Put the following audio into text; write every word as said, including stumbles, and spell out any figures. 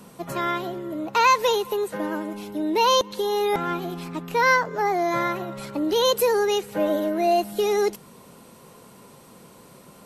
The time when everything's wrong, you make it right. I come alive, I need to be free with you.